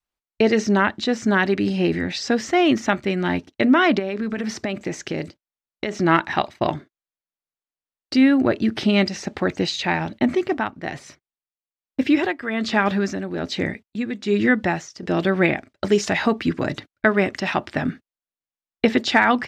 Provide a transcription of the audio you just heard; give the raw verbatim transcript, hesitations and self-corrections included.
It is not just naughty behavior. So saying something like, in my day, we would have spanked this kid, is not helpful. Do what you can to support this child. And think about this. If you had a grandchild who was in a wheelchair, you would do your best to build a ramp. At least I hope you would. A ramp to help them. If a child